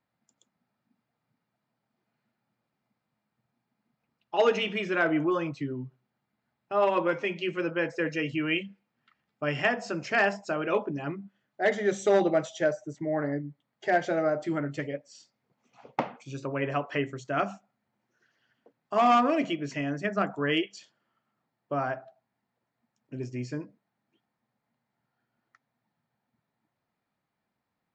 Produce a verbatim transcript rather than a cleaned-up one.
All the G Ps that I'd be willing to. Oh, but thank you for the bits there, Jay Huey. If I had some chests, I would open them. I actually just sold a bunch of chests this morning. I cashed out about two hundred tickets, which is just a way to help pay for stuff. Uh, I'm going to keep this hand. This hand's not great, but it is decent.